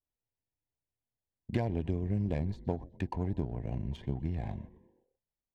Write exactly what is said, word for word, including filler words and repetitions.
Gallerdörren längst bort i korridoren slog igen.